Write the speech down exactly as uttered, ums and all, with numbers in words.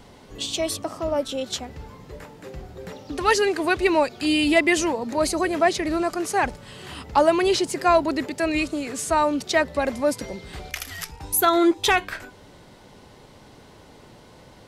Щось охолоджуюче. Давай швидко вип'ємо і я біжу, бо сьогодні ввечері йду на концерт. Але мені ще цікаво буде піти на їхній саундчек перед виступом. Саундчек.